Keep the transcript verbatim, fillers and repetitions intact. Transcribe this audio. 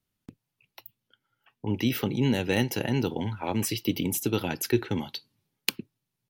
Um die von Ihnen erwähnte Änderung haben sich die Dienste bereits gekümmert.